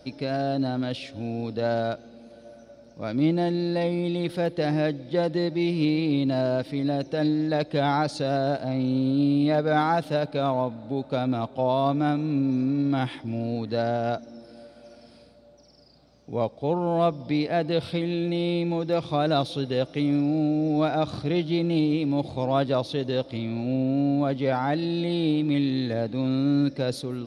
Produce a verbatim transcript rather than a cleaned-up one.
كان مشهودا ومن الليل فتهجد به نافلة لك عسى أن يبعثك ربك مقاما محمودا وقل رب أدخلني مدخل صدق وأخرجني مخرج صدق واجعل لي من لدنك سلطانا